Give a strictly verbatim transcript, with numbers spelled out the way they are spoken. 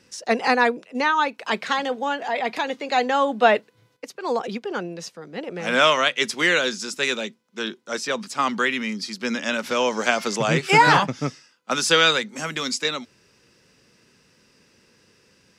And and I now I I kind of want I, I kind of think I know, but it's been a lot. You've been on this for a minute, man. I know, right? It's weird. I was just thinking, like, the, I see all the Tom Brady memes. He's been in the N F L over half his life. Yeah. You know? I'm the same way. I was like, man, I've been doing stand-up.